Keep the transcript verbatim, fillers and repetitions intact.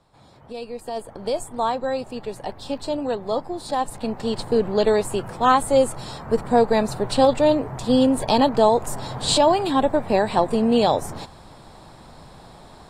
Yeager says this library features a kitchen where local chefs can teach food literacy classes with programs for children, teens, and adults showing how to prepare healthy meals.